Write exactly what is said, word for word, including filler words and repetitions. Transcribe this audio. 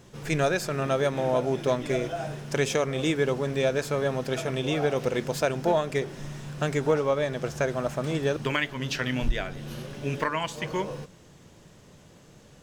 Fino adesso non abbiamo avuto anche tre giorni libero, quindi adesso abbiamo tre giorni libero per riposare un po', anche, anche quello va bene per stare con la famiglia. Domani cominciano i mondiali. Un pronostico?